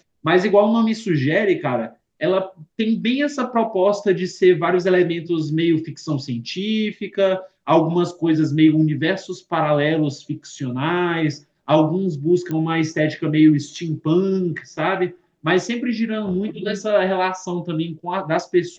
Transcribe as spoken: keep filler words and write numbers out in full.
Mas igual o nome sugere, cara, ela tem bem essa proposta de ser vários elementos meio ficção científica, algumas coisas meio universos paralelos ficcionais, alguns buscam uma estética meio steampunk, sabe? Mas sempre girando muito nessa relação também com a, das pessoas